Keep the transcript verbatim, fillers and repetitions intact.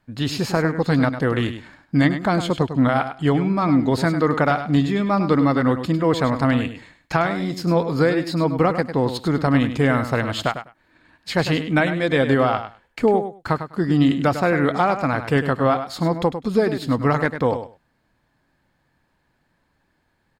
実施されることになっており、年間所得がよんまんごせんドルからにじゅうまんドルまでの勤労者のために単一の税率のブラケットを作るために提案されました。しかしナインメディアでは、今日閣議に出される新たな計画はそのトップ税率のブラケットを